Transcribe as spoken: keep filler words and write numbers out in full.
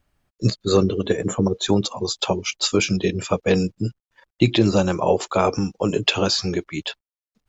Insbesondere der Informationsaustausch zwischen den Verbänden liegt in seinem Aufgaben- und Interessengebiet.